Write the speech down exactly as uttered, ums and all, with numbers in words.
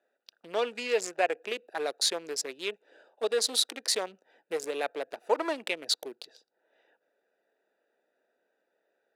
No olvides dar clic a la opción de seguir o de suscripción desde la plataforma en que me escuches.